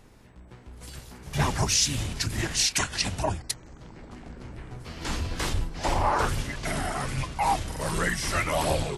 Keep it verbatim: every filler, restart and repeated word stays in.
Now proceed to the extraction point. I am operational.